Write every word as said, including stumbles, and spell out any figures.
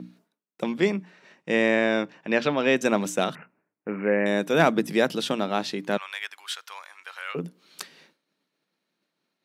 אתה מבין? אני עכשיו מראה את זה למסך, ואתה יודע, בטביעת לשון הרע שהייתה לו נגד גרושתו אמבר הרד,